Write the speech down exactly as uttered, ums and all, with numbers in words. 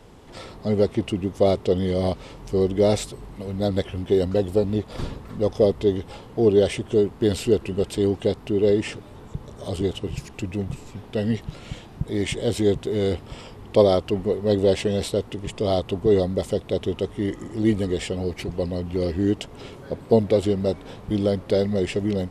amivel ki tudjuk váltani a földgázt, hogy nem nekünk kelljen megvenni. Gyakorlatilag óriási pénzt fizetünk a cé o kettőre is, azért, hogy tudjunk tenni, és ezért e, találtunk, megversenyeztettük, és találtunk olyan befektetőt, aki lényegesen olcsóbban adja a hőt, pont azért, mert villanytermel, és a villany